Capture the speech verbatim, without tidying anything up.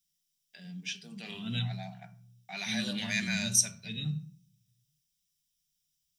آه، مش هتفضل آه، انا على على حاجه انا معينه لعبي ثابته. كده.